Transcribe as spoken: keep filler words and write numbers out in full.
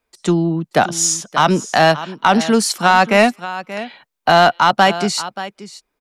du das? An, äh, Anschlussfrage. Äh, arbeitest